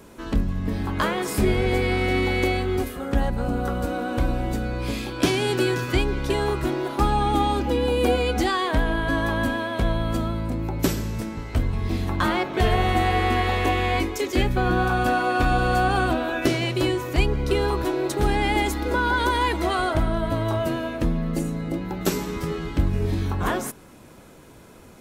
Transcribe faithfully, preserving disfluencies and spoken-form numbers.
I sing forever. If you think you can hold me down, I beg to differ. If you think you can twist my words, I'll